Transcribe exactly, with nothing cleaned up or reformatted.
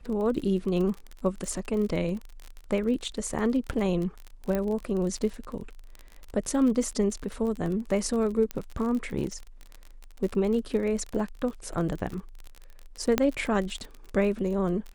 Toward evening of the second day, they reached a sandy plain where walking was difficult, but some distance before them they saw a group of palm trees, with many curious black dots under them. So they trudged bravely on,